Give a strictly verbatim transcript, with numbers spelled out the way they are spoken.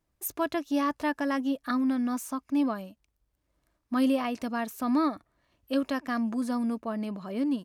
यस पटक यात्राका लागि आउन नसक्ने भएँ। मैले आइतबारसम्म एउटा काम बुझाउनुपर्ने भयो नि।